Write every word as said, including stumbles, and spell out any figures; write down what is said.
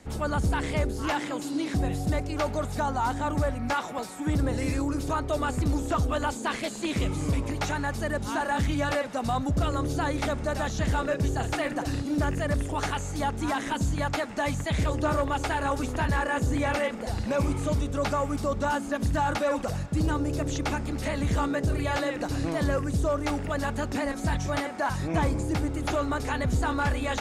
ყველა სახეებს იახელს ნიხმებს მეტი როგორც გალა აღარველი ნახვალს ვინმე ლირიული ფანტომასი მუსა ყველა სახეს იღებს ფიქრი ჩანაწერებს არ აღიარებდა მამუკალამს აიღებდა და შეხამებისას წერდა იმ ნაწერებს სხვა ხასიათი ახასიათებდა ისე ხევდა რომ ას არავისთან არ აზიარებდა მე ვიცოდი დრო გავიდო და აზრებს დაარბევდა დინამიკებში ფაკი მთელი ღამე ტრიალებდა ტელევიზორი უკვე ნათელ ფერებს აჩვენებდა და იგზიბიტი ძველ მანქანებს ამარია